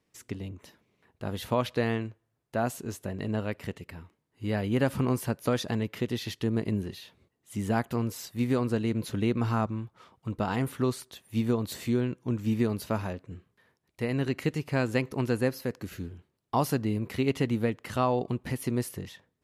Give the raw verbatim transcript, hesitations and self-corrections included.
es gelingt. Darf ich vorstellen, das ist dein innerer Kritiker. Ja, jeder von uns hat solch eine kritische Stimme in sich. Sie sagt uns, wie wir unser Leben zu leben haben und beeinflusst, wie wir uns fühlen und wie wir uns verhalten. Der innere Kritiker senkt unser Selbstwertgefühl. Außerdem kreiert er die Welt grau und pessimistisch.